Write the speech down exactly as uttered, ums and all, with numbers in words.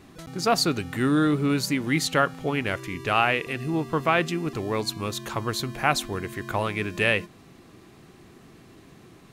There's also the Guru, who is the restart point after you die, and who will provide you with the world's most cumbersome password if you're calling it a day.